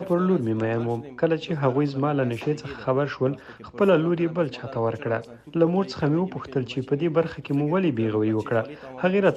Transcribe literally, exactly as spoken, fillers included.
پر لور مې مین وم. کله چې هغوی زما له نشې څخه خبر شول خپله لور یې بل چاته ورکړه. له مور څخه مې وپوښتل چې په دې برخه کې مو ولې بېغوري وکړه. هغې راته